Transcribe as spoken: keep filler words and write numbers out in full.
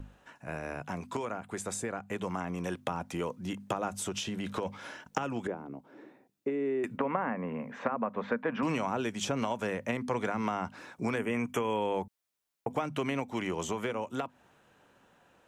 eh, ancora questa sera e domani nel patio di Palazzo Civico a Lugano. E domani, sabato sette giugno alle diciannove, è in programma un evento quantomeno curioso, ovvero la